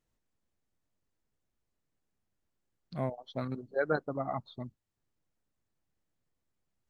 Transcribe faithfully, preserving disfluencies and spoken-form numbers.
اه عشان الزيادة هتبقى أحسن.